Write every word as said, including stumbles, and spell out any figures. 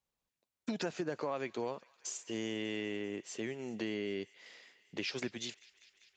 Tout à fait d'accord avec toi. C'est c'est une des, des choses les plus difficiles